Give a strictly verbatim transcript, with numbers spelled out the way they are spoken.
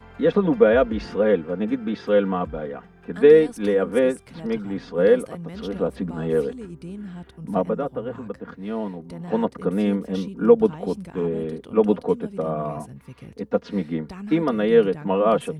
יש לנו בעיה בישראל, ואני אגיד בישראל מה הבעיה. כדי לייבא צמיג לישראל, אתה צריך להציג ניירת. מעבדת הרכב בטכניון או במכון התקנים, הן לא בודקות, לא בודקות את, ה, את הצמיגים. אם הניירת מראה שאתה